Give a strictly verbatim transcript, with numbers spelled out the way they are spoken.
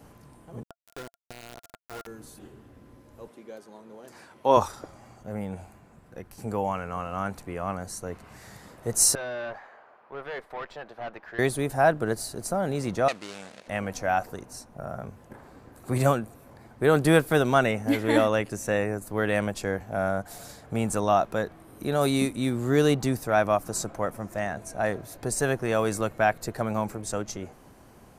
How many orders helped you guys along the way? Oh, I mean, it can go on and on and on, to be honest. Like, it's, uh, we're very fortunate to have had the careers we've had, but it's it's not an easy job being amateur athletes. Um, we don't we don't do it for the money, as we all like to say. That's the word amateur uh, means a lot, but you know, you, you really do thrive off the support from fans. I specifically always look back to coming home from Sochi.